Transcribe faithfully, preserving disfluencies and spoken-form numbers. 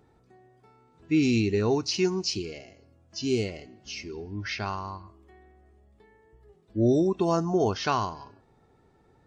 碧流清浅见琼沙，无端陌上